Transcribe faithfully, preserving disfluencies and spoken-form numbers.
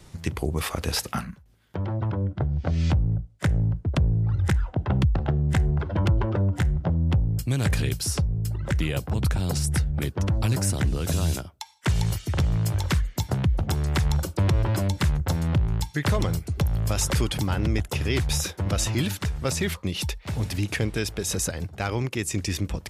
Die Probefahrt ist an. Männerkrebs, der Podcast mit Alexander Greiner. Willkommen. Was tut man mit Krebs? Was hilft, was hilft nicht? Und wie könnte es besser sein? Darum geht es in diesem Podcast.